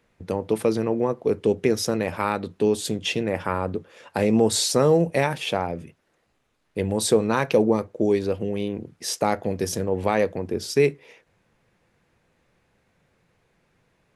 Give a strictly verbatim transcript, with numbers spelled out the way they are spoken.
Então, eu tô fazendo alguma coisa, tô pensando errado, tô sentindo errado. A emoção é a chave. Emocionar que alguma coisa ruim está acontecendo ou vai acontecer